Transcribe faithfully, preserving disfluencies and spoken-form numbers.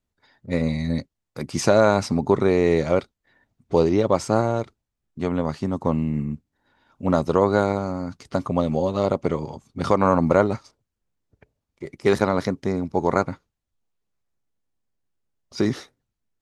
Eh, Quizás se me ocurre, a ver, podría pasar, yo me lo imagino con unas drogas que están como de moda ahora, pero mejor no nombrarlas, que, que dejan a la gente un poco rara. Sí,